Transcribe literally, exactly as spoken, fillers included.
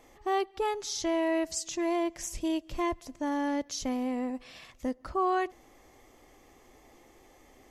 Against sheriff's tricks he kept the chair. The court